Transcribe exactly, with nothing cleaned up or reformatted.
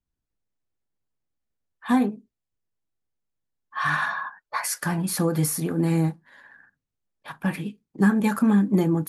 はい。はあ、確かにそうですよね。やっぱり何百万年も